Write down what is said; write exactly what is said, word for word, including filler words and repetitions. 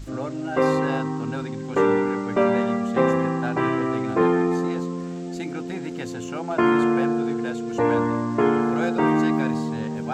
Fronnas, το νέο Διοικητικό Συμβούλιο που εκτελεί είκοσι έξι Τετάρτη, τότε έγιναν ευαισθησίες, συγκροτήθηκε σε σώμα της πέμπτου δύο χιλιάδες είκοσι πέντε. Πρόεδρο της